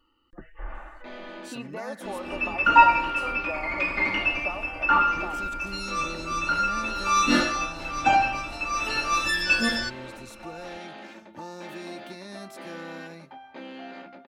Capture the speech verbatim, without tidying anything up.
He therefore divided them into Israel between himself and his sons. Display of vacant sky.